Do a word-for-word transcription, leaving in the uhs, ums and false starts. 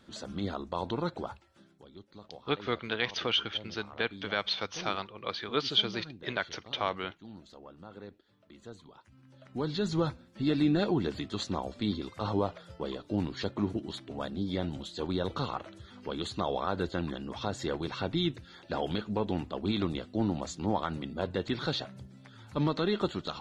يسميها البعض الركوة. Rückwirkende Rechtsvorschriften sind wettbewerbsverzerrend und aus juristischer Sicht inakzeptabel. والجزوة هي الإناء الذي تصنع فيه القهوة ويكون شكله أسطوانيا مستوي القعر، ويصنع عادة من النحاس أو الحديد، له مقبض طويل يكون مصنوعا من مادة الخشب. أما طريقة